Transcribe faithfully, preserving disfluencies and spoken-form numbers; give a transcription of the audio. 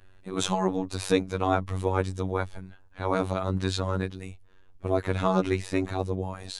It was horrible to think that I had provided the weapon, however undesignedly, but I could hardly think otherwise.